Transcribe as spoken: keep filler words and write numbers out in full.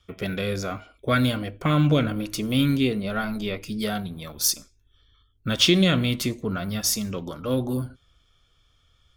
kupendeza, kwani yamepambwa na miti mingi yenye rangi ya kijani nyeusi. Na chini ya miti kuna nyasi ndogo ndogo.